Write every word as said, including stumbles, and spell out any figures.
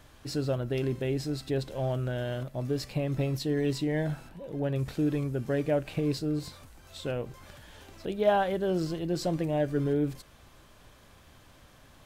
This on a daily basis just on uh, on this campaign series here, when including the breakout cases. So so yeah, it is it is something I've removed.